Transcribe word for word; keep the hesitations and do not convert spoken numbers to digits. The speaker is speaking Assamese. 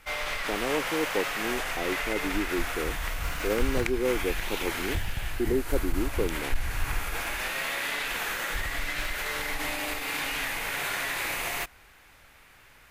কানাৱাছৰ পত্নী আয়েশা বিবি হৈছে প্ৰেম নাজিৰৰ জ্যেষ্ঠ ভগ্নী সুলেখা বিবিৰ কন্যা।